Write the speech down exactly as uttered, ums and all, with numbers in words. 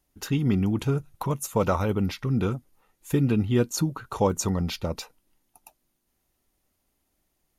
Tri-Minute kurz vor der halben Stunde finden hier Zugkreuzungen statt.